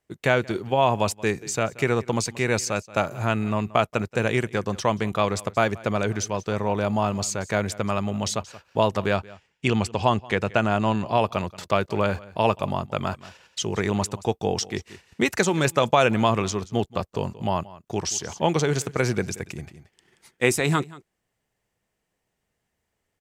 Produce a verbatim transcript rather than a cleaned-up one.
käyty vahvasti. Sä kirjoitat omassa kirjassa, että hän on päättänyt tehdä irtioton Trumpin kaudesta päivittämällä Yhdysvaltojen roolia maailmassa ja käynnistämällä muun muassa valtavia ilmastohankkeita. Tänään on alkanut tai tulee alkamaan tämä suuri ilmastokokouskin. Mitkä sun mielestä on Bidenin mahdollisuudet muuttaa tuon maan kurssia? Onko se yhdestä presidentistä kiinni? Ei se ihan